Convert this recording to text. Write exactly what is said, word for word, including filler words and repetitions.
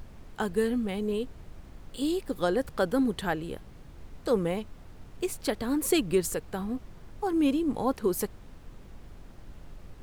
अगर मैंने एक गलत कदम उठा लिया तो मैं इस चट्टान से गिर सकता हूँ और मेरी मौत हो सकती है।